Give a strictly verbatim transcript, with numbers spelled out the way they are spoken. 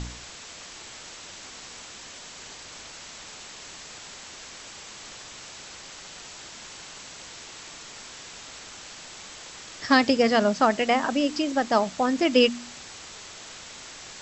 हाँ ठीक है, चलो सॉर्टेड है। अभी एक चीज बताओ, कौन से डेट